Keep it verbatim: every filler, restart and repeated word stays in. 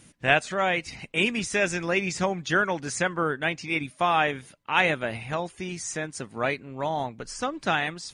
That's right. Amy says in Ladies' Home Journal, December nineteen eighty-five, I have a healthy sense of right and wrong, but sometimes